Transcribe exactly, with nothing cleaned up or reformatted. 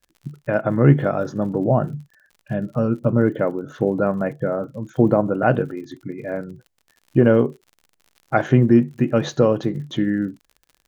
uh, America as number one, and uh, America will fall down like uh, fall down the ladder basically. And you know, I think they, they are starting to